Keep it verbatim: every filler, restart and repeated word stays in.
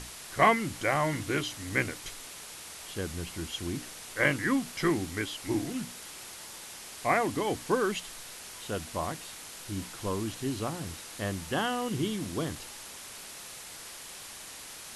"Come down this minute," said Mister Sweet. "And you too, Miss Moon." "I'll go first," said Fox. He closed his eyes, and down he went.